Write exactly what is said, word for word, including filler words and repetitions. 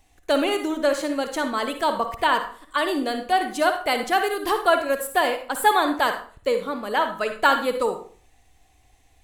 तमिळ दूरदर्शनवरच्या मालिका बघतात आणि नंतर जग त्यांच्याविरुद्ध कट रचतंय असं मानतात तेव्हा मला वैताग येतो.